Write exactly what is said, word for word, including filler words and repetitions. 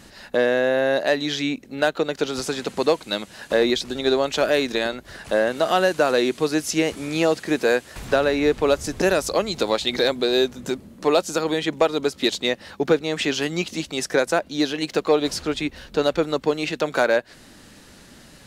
E, Eliži na konektorze w zasadzie to pod oknem. E, jeszcze do niego dołącza Adrian. E, no ale dalej, pozycje nieodkryte. Dalej Polacy, teraz oni to właśnie grają. Polacy zachowują się bardzo bezpiecznie. Upewniają się, że nikt ich nie skraca i jeżeli ktokolwiek skróci, to na pewno poniesie tą karę.